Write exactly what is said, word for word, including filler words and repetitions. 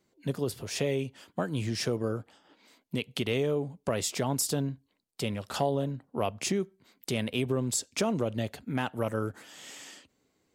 Nicholas Poche, Martin Huschober, Nick Gideo, Bryce Johnston, Daniel Cullen, Rob Chuk, Dan Abrams, John Rudnick, Matt Rutter,